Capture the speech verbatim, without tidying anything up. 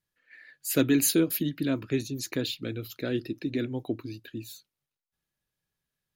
Sa belle-sœur Filipina Brzezińska-Szymanowska était également compositrice.